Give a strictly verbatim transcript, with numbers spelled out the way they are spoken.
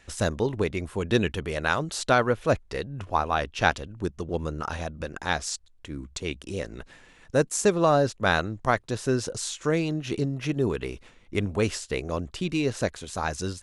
assembled waiting for dinner to be announced, I reflected, while I chatted with the woman I had been asked to take in, that civilized man practices a strange ingenuity in wasting on tedious exercises